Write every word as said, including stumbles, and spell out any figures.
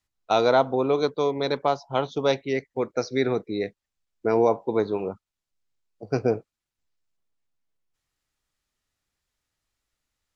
अगर आप बोलोगे तो मेरे पास हर सुबह की एक फो- तस्वीर होती है, मैं वो आपको भेजूंगा।